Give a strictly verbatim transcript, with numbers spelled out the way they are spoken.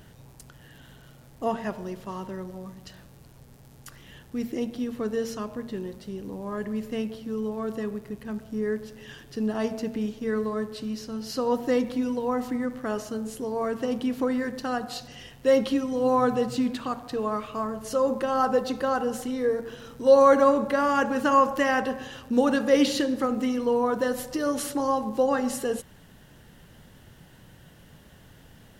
Oh, Heavenly Father, Lord, we thank you for this opportunity, Lord. We thank you, Lord, that we could come here t- tonight to be here, Lord Jesus. So thank you, Lord, for your presence, Lord. Thank you for your touch. Thank you, Lord, that you talk to our hearts. Oh, God, that you got us here. Lord, oh, God, without that motivation from thee, Lord, that still small voice that's